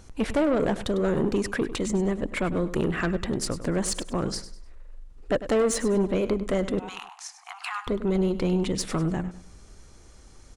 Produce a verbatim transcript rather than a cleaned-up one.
If they were left alone, these creatures never troubled the inhabitants of the rest of Oz, but those who invaded their domains encountered many dangers from them.